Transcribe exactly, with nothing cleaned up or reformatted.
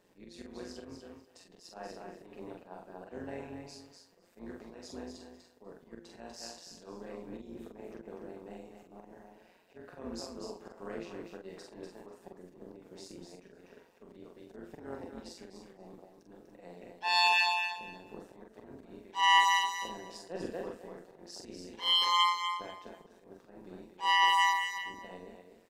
Use your wisdom to decide if you're thinking about letter names, finger placement, or your test, do, re, mi for major, do, re, mi for minor. Here comes a little preparation for the extended fourth finger only for C major. It'll be, it'll be third finger on the E string, playing note an A, and then fourth finger playing B, and then extended fourth finger playing C, back to fourth finger playing B, and A,